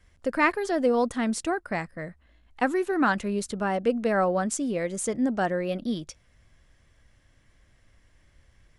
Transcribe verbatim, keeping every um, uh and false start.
The crackers are the old-time store cracker. Every Vermonter used to buy a big barrel once a year to sit in the buttery and eat.